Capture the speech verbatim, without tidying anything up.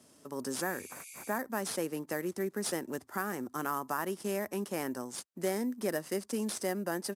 dessert. Start by saving thirty-three percent with Prime on all body care and candles. Then get a fifteen stem bunch of